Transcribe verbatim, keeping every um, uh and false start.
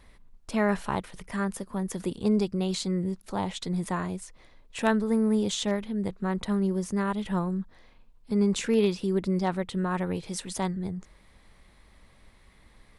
Terrified for the consequence of the indignation that flashed in his eyes, tremblingly assured him that Montoni was not at home, and entreated he would endeavour to moderate his resentment.